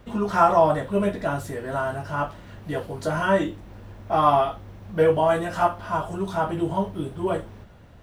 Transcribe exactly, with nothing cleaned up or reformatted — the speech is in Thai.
คุณลูกค้ารอเนี่ยเพื่อไม่เป็นการเสียเวลานะครับเดี๋ยวผมจะให้เบลบอยเนี่ยครับพาคุณลูกค้าไปดูห้องอื่นด้วย